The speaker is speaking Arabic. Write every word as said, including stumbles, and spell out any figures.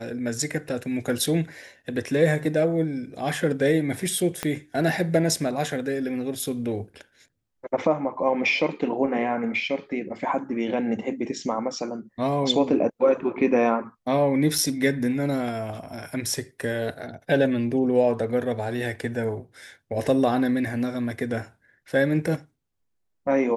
المزيكا بتاعت ام كلثوم بتلاقيها كده اول عشر دقايق مفيش صوت فيه، انا احب انا اسمع العشر دقايق اللي من غير صوت دول. انا فاهمك، اه مش شرط الغنى يعني، مش شرط يبقى في حد بيغني، تحب تسمع مثلا اه اصوات و... الادوات وكده يعني. اه ونفسي بجد ان انا امسك آه، آلة من دول واقعد اجرب عليها كده و... واطلع انا منها نغمة كده، فاهم انت؟ ايوه